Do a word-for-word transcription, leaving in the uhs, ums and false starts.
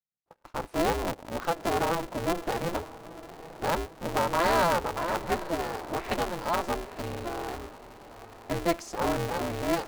حرفيا وخدت وراهم كلهم تقريبا تمام. وبقى معايا بقى معايا بجد واحده من اعظم البيكس او اللي هي